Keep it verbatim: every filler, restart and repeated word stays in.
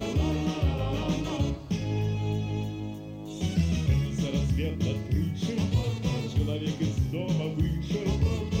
За рассвет над крышей человек из дома вышел.